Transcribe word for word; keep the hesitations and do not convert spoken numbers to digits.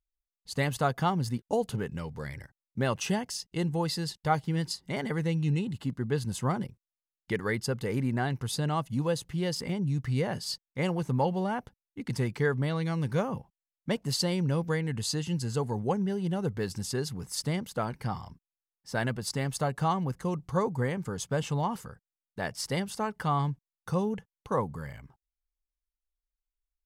Stamps dot com is the ultimate no-brainer. Mail checks, invoices, documents, and everything you need to keep your business running. Get rates up to eighty-nine percent off U S P S and U P S. And with the mobile app, you can take care of mailing on the go. Make the same no-brainer decisions as over one million other businesses with Stamps dot com. Sign up at Stamps dot com with code PROGRAM for a special offer. That's Stamps dot com, code PROGRAM.